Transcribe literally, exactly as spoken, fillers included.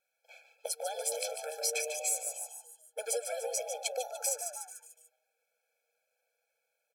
As well as little rose trees, there was a rose in each box.